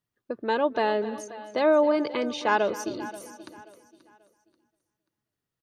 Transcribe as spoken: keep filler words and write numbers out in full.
With metal bends, Therowen and Shadow Seeds.